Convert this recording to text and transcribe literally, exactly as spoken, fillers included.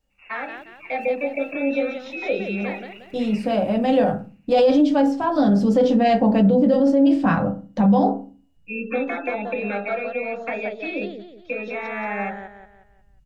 É bem porque outro dia eu te vejo, né? Isso é, é melhor. E aí a gente vai se falando. Se você tiver qualquer dúvida, você me fala, tá bom? Então tá bom, prima. Agora eu vou sair aqui, que eu já